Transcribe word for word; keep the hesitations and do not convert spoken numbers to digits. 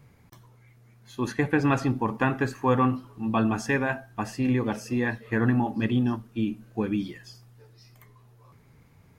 Sus jefes más importantes fueron Balmaceda, Basilio García, Jerónimo Merino y Cuevillas.